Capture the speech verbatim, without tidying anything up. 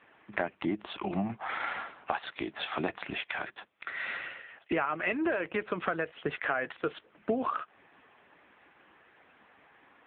Da geht es um, was geht's? Verletzlichkeit. Ja, am Ende geht es um Verletzlichkeit. Das Buch